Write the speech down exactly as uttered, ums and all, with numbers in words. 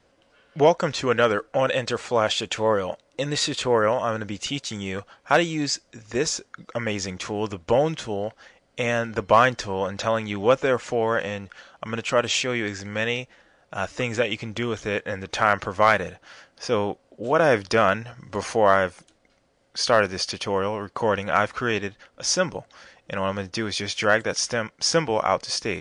Welcome to another OnEnter Flash tutorial. In this tutorial, I'm going to be teaching you how to use this amazing tool, the Bone tool and the Bind tool, and telling you what they're for, and I'm going to try to show you as many uh, things that you can do with it in the time provided. So what I've done before I've started this tutorial recording, I've created a symbol, and what I'm going to do is just drag that stem symbol out to stage.